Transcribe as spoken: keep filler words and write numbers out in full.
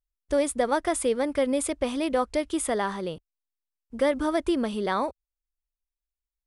तो इस दवा का सेवन करने से पहले डॉक्टर की सलाह लें। गर्भवती महिलाओं